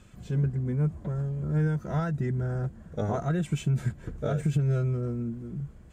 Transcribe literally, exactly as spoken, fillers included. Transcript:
جمد المينات عادي ما علاش باش علاش باش